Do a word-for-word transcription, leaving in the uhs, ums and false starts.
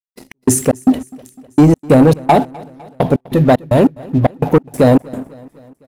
This scanner, these scanners are operated by hand barcode scanner.